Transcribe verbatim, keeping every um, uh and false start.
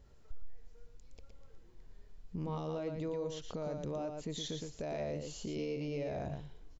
молодежка двадцать шестая серия